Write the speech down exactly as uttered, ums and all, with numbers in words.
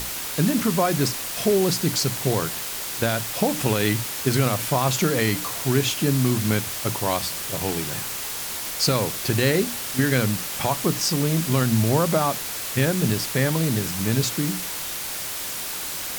and then provide this holistic support that hopefully is going to foster a Christian movement across the Holy Land. So today we're going to talk with Salim, learn more about him and his family and his ministry.